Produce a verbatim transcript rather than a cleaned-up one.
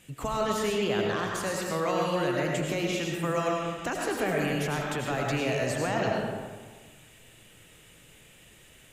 Equality and access for all and education for all, that's a very attractive idea as well.